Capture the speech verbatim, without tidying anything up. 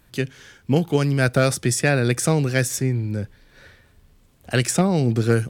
Mon co-animateur spécial, Alexandre Racine. Alexandre,